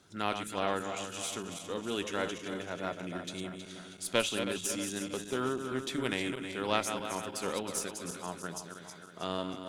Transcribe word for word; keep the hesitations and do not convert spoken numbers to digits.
Najee Flowers, which is just a, a really tragic thing to have happen to your team, especially mid-season. But they're they're two and eight. They're last in the conference. They're zero and six in the conference. Um,